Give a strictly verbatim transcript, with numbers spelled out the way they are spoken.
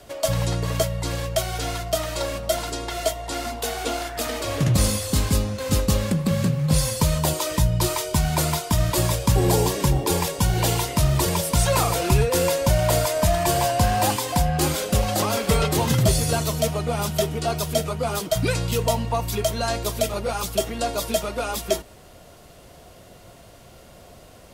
Flip it like a flippergram, make your bumper flip like a flippergram, flip it like a flippergram, flip.